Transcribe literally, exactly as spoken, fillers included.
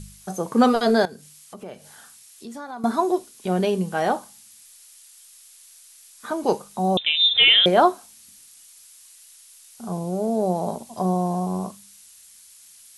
알았어. 그러면은 오케이. 이 사람은 한국 연예인인가요? 한국. 어, 예요? 어, 어,